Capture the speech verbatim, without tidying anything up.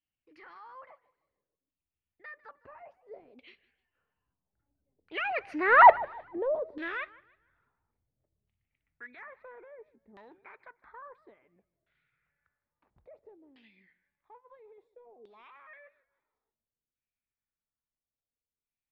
Toad? That's a person! No, it's not! No, it's not! Yes, it is, Toad. That's a person! Get him out of here. Hopefully he's still alive.